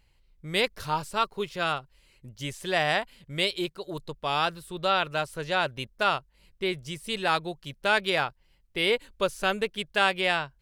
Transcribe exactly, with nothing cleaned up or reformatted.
में खासा खुश हा जिसलै में इक उत्पाद सुधार दा सुझाऽ दित्ता ते जिस्सी लागू कीता गेआ ते पसंद कीता गेआ।